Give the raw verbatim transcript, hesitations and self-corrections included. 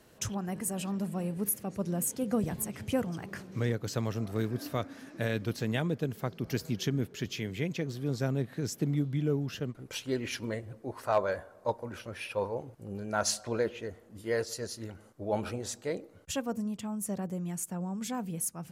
Członek Zarządu Województwa Podlaskiego Jacek Piorunek. My jako samorząd województwa doceniamy ten fakt, uczestniczymy w przedsięwzięciach związanych z tym jubileuszem. Przyjęliśmy uchwałę okolicznościową na stulecie diecezji łomżyńskiej. Przewodniczący Rady Miasta Łomża Wiesław